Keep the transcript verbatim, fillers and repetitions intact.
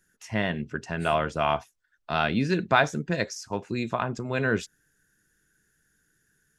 ten for ten dollars off. Uh, use it, buy some picks. Hopefully you find some winners.